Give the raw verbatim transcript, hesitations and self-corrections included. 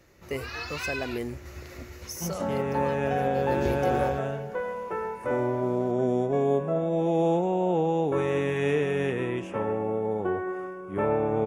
Ng salamin. So, ito nga pala gagamitin natin.